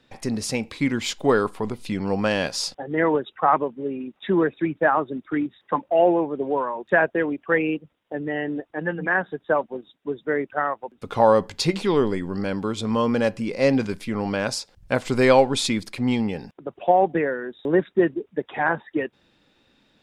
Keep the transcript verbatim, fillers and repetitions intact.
into Saint Peter's Square for the funeral mass. And there was probably two or three thousand priests from all over the world. Sat there, we prayed, and then and then the mass itself was, was very powerful. Vaccaro particularly remembers a moment at the end of the funeral mass after they all received communion. The pallbearers lifted the casket